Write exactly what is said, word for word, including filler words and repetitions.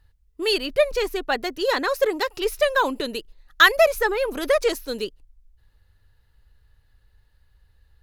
మీ return చేసే పద్ధతి అనవసరంగా క్లిష్టంగా ఉంటుంది, అందరి సమయం వృధా చేస్తుంది.